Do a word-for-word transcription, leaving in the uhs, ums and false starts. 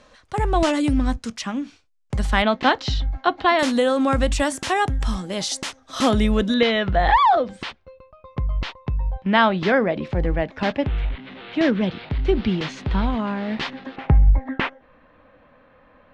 para mawala yung mga tutsang. The final touch? Apply a little more vitreous para polished. Hollywood levels! Now you're ready for the red carpet. You're ready to be a star.